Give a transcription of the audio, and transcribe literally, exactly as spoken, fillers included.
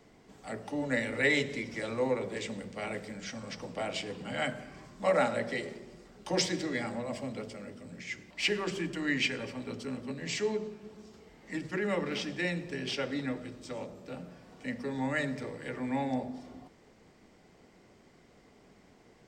Alcune reti che allora, adesso mi pare che non sono scomparse, ma eh, morale che costituiamo la Fondazione Con il Sud. Si costituisce la Fondazione Con il Sud, il primo presidente è Savino Pezzotta, che in quel momento era un uomo